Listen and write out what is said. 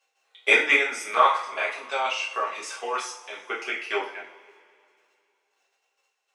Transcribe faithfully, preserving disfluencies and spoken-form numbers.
Indians knocked Mackintosh from his horse and quickly killed him.